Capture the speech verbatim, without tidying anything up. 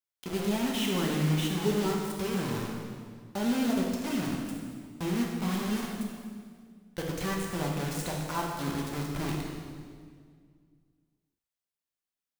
The gas shorting mission would not fail. Only another tenant, only five minutes. But the tax collector stepped out on Edward's point.